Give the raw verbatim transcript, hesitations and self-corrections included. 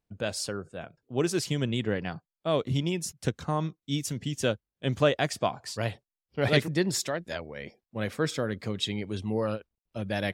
best serve them. What does this human need right now? Oh, he needs to come eat some pizza and play Xbox. Right. Right. Like, it didn't start that way. When I first started coaching, it was more of that